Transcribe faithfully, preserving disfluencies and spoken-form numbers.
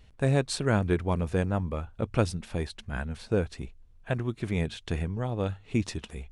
They had surrounded one of their number, a pleasant-faced man of thirty, and were giving it to him rather heatedly.